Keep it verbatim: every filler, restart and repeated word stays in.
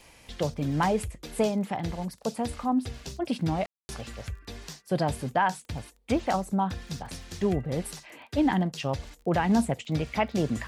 durch den meist zähen Veränderungsprozess kommst und dich neu ausrichtest, sodass du das, was dich ausmacht und was du willst, in einem Job oder einer Selbstständigkeit leben kannst.